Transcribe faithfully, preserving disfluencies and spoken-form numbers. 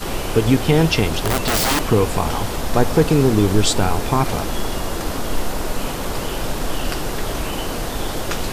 but you can change that to Z profile by clicking the louver style pop-up.